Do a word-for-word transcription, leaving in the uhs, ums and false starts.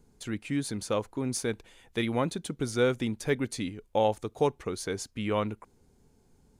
to recuse himself, Koen said that he wanted to preserve the integrity of the court process beyond